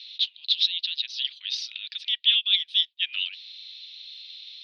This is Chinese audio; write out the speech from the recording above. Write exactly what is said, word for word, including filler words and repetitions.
中国做生意赚钱是一回事啊，可是你不要把你自己电脑里。